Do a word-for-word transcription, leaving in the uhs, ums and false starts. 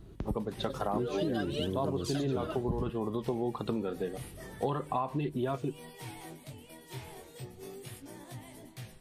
आपका बच्चा खराब है तो आप उसके लिए लाखों करोड़ों जोड़ दो तो वो खत्म कर देगा। और आपने या फिर